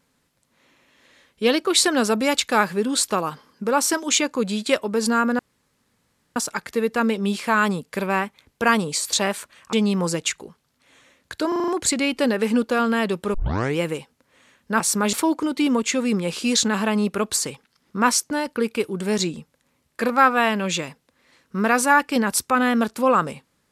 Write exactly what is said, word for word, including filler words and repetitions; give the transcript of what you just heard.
Jelikož jsem na zabíjačkách vyrůstala, byla jsem už jako dítě obeznámena s aktivitami míchání krve, praní střev a žení mozečku. K tomu přidejte nevyhnutelné doprovodné jevy. Na smaž fouknutý močový měchýř na hraní pro psy, mastné kliky u dveří, krvavé nože, mrazáky nacpané mrtvolami,